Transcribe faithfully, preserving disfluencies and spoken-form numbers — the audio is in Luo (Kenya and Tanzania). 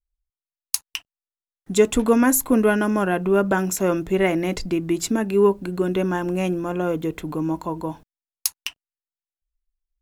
Jotugo ma skundwa nomor aduwa bang' soyo mpira e net dibich ma giwuok gi gonde mang'eny moloyo jotugo moko go.